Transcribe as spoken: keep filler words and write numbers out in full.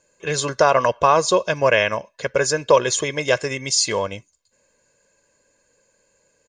Risultarono Paso e Moreno, che presentò le sue immediate dimissioni.